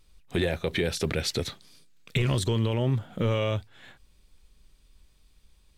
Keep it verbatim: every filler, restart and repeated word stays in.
hogy elkapja ezt a Brestet? Én azt gondolom,